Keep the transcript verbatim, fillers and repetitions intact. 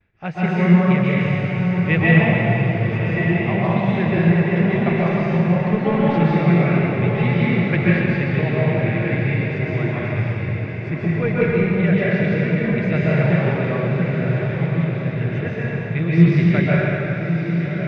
Assez loin, verrons ensuite les participants comment ce sera le métier en fait de ces efforts. C'est pourquoi il est lié à chaque société et ça s'adapte mais aussi c'est pas grave.